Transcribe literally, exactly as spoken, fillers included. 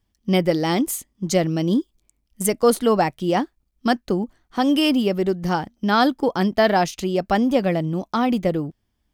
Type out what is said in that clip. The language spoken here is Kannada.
ನೆದರ್ಲ್ಯಾಂಡ್ಸ್, ಜರ್ಮನಿ, ಜೆಕೊಸ್ಲೊವಾಕಿಯಾ ಮತ್ತು ಹಂಗೇರಿಯ ವಿರುದ್ಧ ನಾಲ್ಕು ಅಂತಾರಾಷ್ಟ್ರೀಯ ಪಂದ್ಯಗಳನ್ನು ಆಡಿದರು.